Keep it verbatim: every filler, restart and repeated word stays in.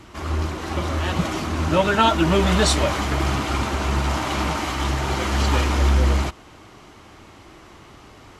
No, they're not. They're moving this way.